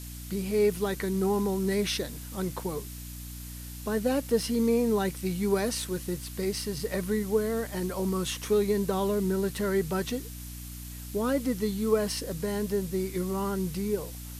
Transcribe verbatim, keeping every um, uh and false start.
behave like a normal nation, unquote. By that, does he mean like the U S with its bases everywhere and almost trillion-dollar military budget? Why did the U S abandon the Iran deal